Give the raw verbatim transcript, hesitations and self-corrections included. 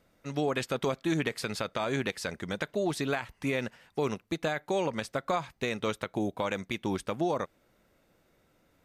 vuodesta tuhatyhdeksänsataayhdeksänkymmentäkuusi lähtien voinut pitää kolmesta kahteentoista kuukauden pituista vuoroa.